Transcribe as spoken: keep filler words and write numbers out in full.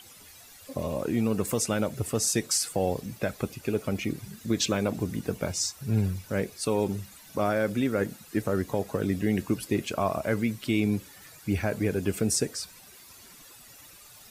uh, you know, the first lineup, the first six for that particular country, which lineup would be the best, mm. right? So, I believe, right, if I recall correctly, during the group stage, uh, every game we had, we had a different six.